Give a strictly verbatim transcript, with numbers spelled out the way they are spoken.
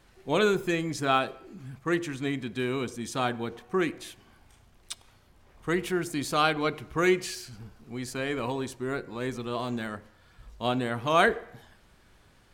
One of the things that preachers need to do is decide what to preach. Preachers decide what to preach. We say the Holy Spirit lays it on their, on their heart.